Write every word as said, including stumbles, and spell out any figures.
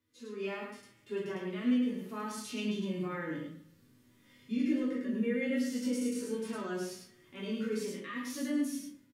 to react to a dynamic and fast-changing environment. You can look at the myriad of statistics that will tell us an increase in accidents,